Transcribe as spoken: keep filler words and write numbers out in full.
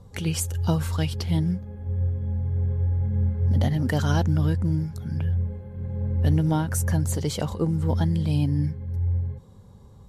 Möglichst aufrecht hin, mit einem geraden Rücken, und wenn du magst, kannst du dich auch irgendwo anlehnen.